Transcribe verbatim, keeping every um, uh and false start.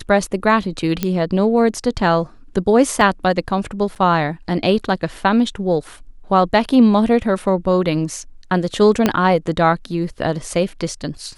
express the gratitude he had no words to tell, the boys sat by the comfortable fire and ate like a famished wolf, while Becky muttered her forebodings, and the children eyed the dark youth at a safe distance.